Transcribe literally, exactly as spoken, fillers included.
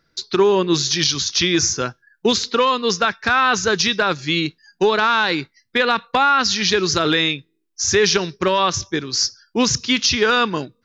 tronos de justiça, os tronos da casa de Davi. Orai pela paz de Jerusalém. Sejam prósperos os que te amam,